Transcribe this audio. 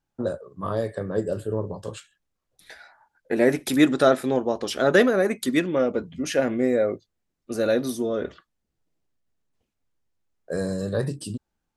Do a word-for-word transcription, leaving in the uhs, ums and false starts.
لا معايا كان عيد ألفين وأربعتاشر. العيد الكبير بتاع ألفين وأربعتاشر. انا دايما العيد الكبير ما بدلوش اهميه قوي زي العيد الصغير. آه العيد الكبير